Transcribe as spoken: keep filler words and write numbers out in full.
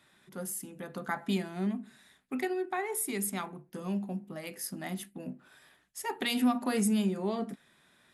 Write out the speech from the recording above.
assim para tocar piano, porque não me parecia assim algo tão complexo, né? Tipo, você aprende uma coisinha e outra.